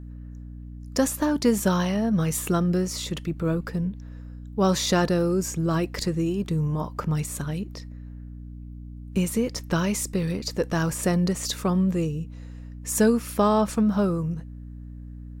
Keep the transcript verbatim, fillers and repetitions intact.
Dost thou desire my slumbers should be broken, while shadows like to thee do mock my sight? Is it thy spirit that thou sendest from thee, so far from home,